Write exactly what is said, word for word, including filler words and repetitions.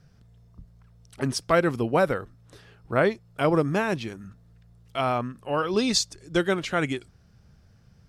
in spite of the weather, right? I would imagine, um, or at least they're going to try to get